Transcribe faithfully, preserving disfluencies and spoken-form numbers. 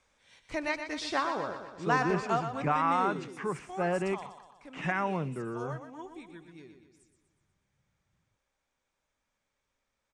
Connect the shower. So lather this up is with God's the news, prophetic talk, calendar. Or movie reviews.